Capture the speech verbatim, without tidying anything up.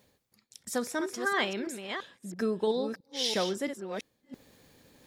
So sometimes Google shows it